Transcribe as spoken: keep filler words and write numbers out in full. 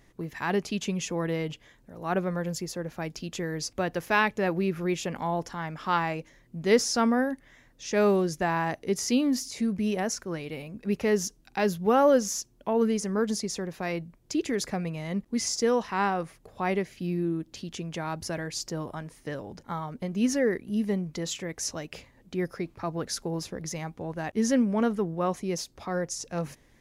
We've had a teaching shortage. There are a lot of emergency certified teachers. But the fact that we've reached an all-time high this summer shows that it seems to be escalating, because as well as all of these emergency certified teachers coming in, we still have quite a few teaching jobs that are still unfilled. Um, and these are even districts like Deer Creek Public Schools, for example, that is in one of the wealthiest parts of